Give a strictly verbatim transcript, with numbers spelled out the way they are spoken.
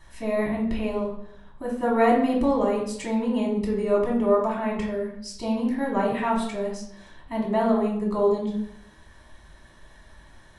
fair and pale, with the red maple light streaming in through the open door behind her, staining her light house dress and mellowing the golden